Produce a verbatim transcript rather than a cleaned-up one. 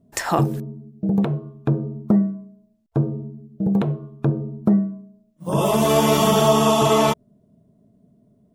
Ta.